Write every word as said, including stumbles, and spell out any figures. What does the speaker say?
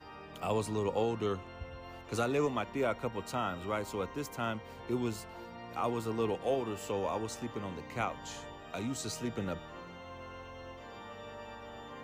I was a little older, because I lived with my tia a couple times, right? So at this time, it was, I was a little older, so I was sleeping on the couch. I used to sleep in the